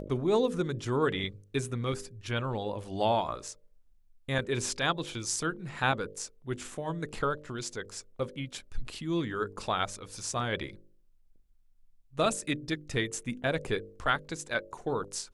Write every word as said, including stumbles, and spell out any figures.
The will of the majority is the most general of laws, and it establishes certain habits which form the characteristics of each peculiar class of society. Thus it dictates the etiquette practiced at courts